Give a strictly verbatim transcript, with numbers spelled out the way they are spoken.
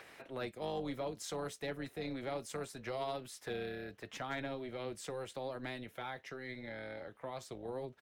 like, oh, we've outsourced everything. We've outsourced the jobs to, to China. We've outsourced all our manufacturing uh, across the world.